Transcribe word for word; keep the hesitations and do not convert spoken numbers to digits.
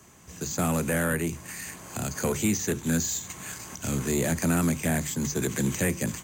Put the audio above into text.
The solidarity, uh, cohesiveness of the economic actions that have been taken.